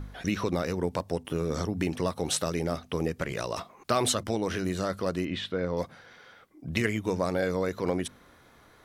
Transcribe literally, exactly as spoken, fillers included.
Východná Európa pod hrubým tlakom Stalina to neprijala. Tam sa položili základy istého dirigovaného ekonomického